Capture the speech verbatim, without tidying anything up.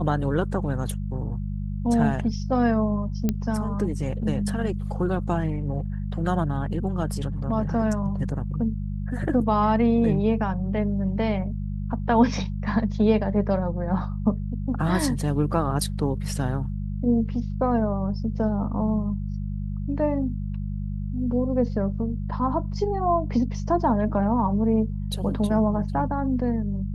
많이 올랐다고 해가지고 어, 잘 비싸요, 진짜. 선뜻 이제 네 음, 차라리 거기 갈 바에 뭐 동남아나 일본 가지 이런 다음에 하게 맞아요. 되더라고요. 그, 그 말이 네. 이해가 안 됐는데, 갔다 오니까 이해가 되더라고요. 아 진짜요? 물가가 아직도 비싸요. 음, 비싸요, 진짜. 어. 근데 모르겠어요. 그 다 합치면 비슷비슷하지 않을까요? 아무리 뭐 저는 좀 동남아가 맞아요. 싸다 한들 뭐